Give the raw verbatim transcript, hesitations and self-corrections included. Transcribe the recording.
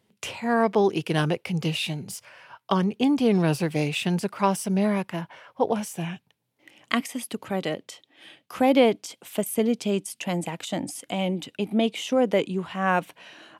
terrible economic conditions on Indian reservations across America. What was that? Access to credit. Credit facilitates transactions, and it makes sure that you have